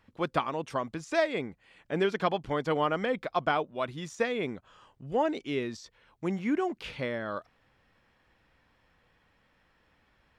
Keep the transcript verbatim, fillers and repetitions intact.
what Donald Trump is saying. And there's a couple points I want to make about what he's saying. One is when you don't care